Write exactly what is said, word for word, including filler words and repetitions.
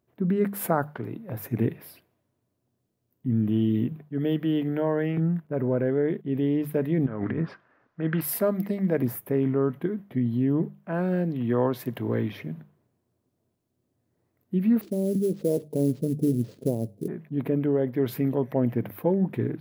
to be exactly as it is. Indeed, you may be ignoring that whatever it is that you notice may be something that is tailored to, to you and your situation. If you find yourself constantly distracted, you can direct your single-pointed focus